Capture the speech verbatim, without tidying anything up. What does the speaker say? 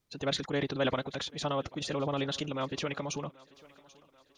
ja värskelt kureeritud väljapanekuteks, mis annavad kunstielule vanalinnas kindlama ja ambitsioonikama suuna.